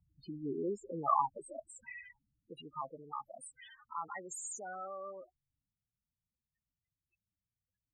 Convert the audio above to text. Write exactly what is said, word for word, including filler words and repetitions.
to use in your offices, if you called it an office. Um, I was so